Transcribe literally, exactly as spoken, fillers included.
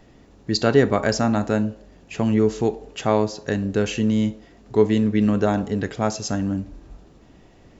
We studied about S R Nathan, Chong YOU Fook Charles and Dhershini Govin Winodan in The class assignment